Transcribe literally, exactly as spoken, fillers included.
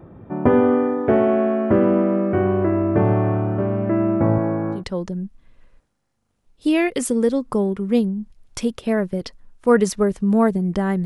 She told him, "Here is a little gold ring. Take care of it, for it is worth more than diamonds."